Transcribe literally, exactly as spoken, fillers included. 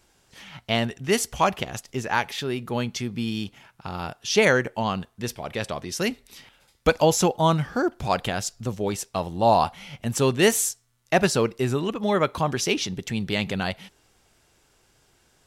And this podcast is actually going to be uh, shared on this podcast, obviously, but also on her podcast, The Voice of Law. And so this episode is a little bit more of a conversation between Bianca and I.